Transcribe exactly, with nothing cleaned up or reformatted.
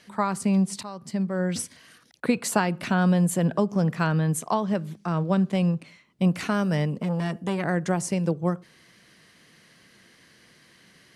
crossings, Tall Timbers, Creekside Commons, and Oakland Commons all have uh, one thing in common, in that they are addressing the work